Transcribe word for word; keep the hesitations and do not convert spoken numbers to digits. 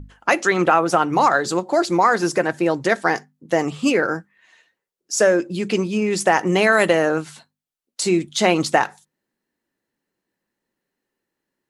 I dreamed I was on Mars. Well, of course, Mars is going to feel different than here. So you can use that narrative to change that.